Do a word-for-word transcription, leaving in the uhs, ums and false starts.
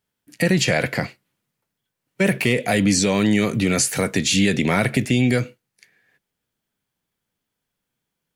E ricerca. Perché hai bisogno di una strategia di marketing?